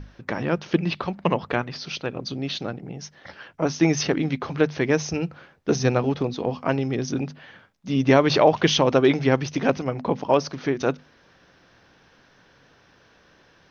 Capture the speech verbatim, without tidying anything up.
Geiert, finde ich, kommt man auch gar nicht so schnell an so Nischen-Animes. Aber das Ding ist, ich habe irgendwie komplett vergessen, dass ja Naruto und so auch Anime sind. Die, die habe ich auch geschaut, aber irgendwie habe ich die gerade in meinem Kopf rausgefiltert.